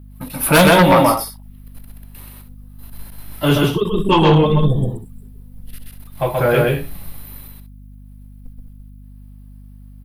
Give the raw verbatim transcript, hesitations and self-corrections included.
Frango ou massa? As duas estão no... Ok.